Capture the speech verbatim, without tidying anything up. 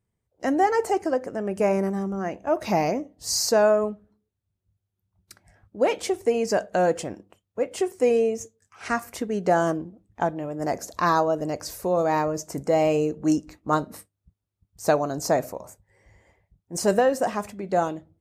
And then I take a look at them again and I'm like, okay, so which of these are urgent? Which of these have to be done, I don't know, in the next hour, the next four hours, today, week, month, so on and so forth. And so those that have to be done